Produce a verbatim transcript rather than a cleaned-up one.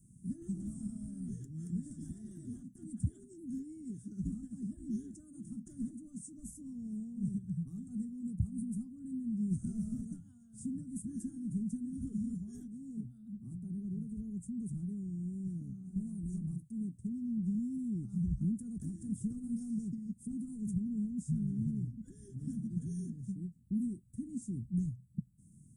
우리 태민 씨. 네.